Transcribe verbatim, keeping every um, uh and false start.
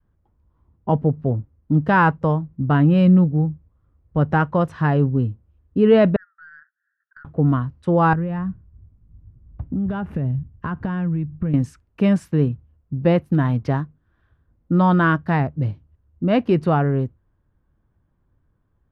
Ọpụpụ nke atọ banye Enugu Port Harcourt Highway, iri ebe Akụma tụgharịa ngafe aka nri Prince Kingsley Bet Naija nọ n'aka ekpe, ma eketụgharịrị